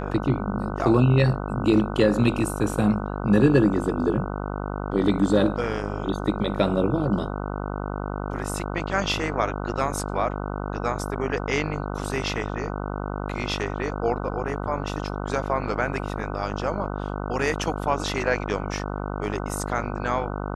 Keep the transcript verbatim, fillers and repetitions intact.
Peki Ya Polonya'ya gelip gezmek istesem nereleri gezebilirim? Böyle güzel e, turistik mekanları var mı? turistik mekan şey var. Gdansk var. Gdansk da böyle en kuzey şehri. Kıyı şehri. Orada oraya falan işte çok güzel falan diyor. Ben de gitmedim daha önce ama oraya çok fazla şeyler gidiyormuş. Böyle İskandinav